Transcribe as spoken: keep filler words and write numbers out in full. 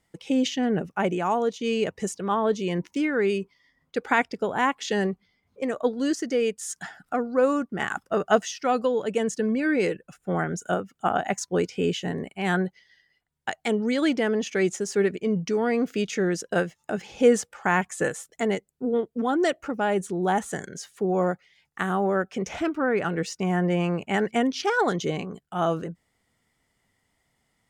application of ideology, epistemology, and theory to practical action, you know, elucidates a roadmap of, of struggle against a myriad of forms of uh, exploitation, and and really demonstrates the sort of enduring features of, of his praxis, and it one that provides lessons for our contemporary understanding and, and challenging of